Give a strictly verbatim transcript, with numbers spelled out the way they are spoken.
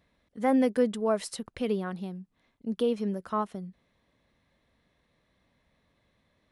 Then the good dwarfs took pity on him, and gave him the coffin.